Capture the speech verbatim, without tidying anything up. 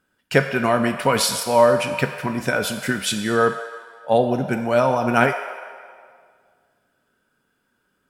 kept an army twice as large and kept twenty thousand troops in Europe, all would have been well. I mean, I,